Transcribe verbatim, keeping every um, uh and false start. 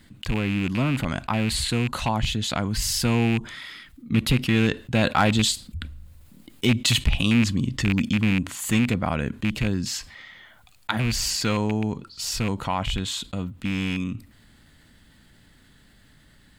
to where you would learn from it. I was so cautious. I was so meticulous that I just, it just pains me to even think about it, because I was so, so cautious of being